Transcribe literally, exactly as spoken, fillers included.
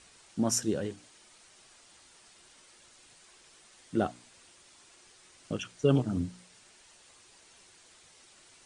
مصري أيوة. لا. هو شخصية مهمة.